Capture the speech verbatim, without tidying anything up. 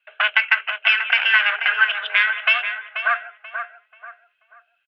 Esta canción siempre es la versión original de